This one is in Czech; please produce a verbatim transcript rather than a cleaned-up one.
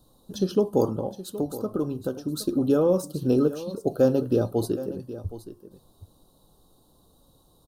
Přišlo porno, spousta promítačů si udělala z těch nejlepších okének diapozitivy.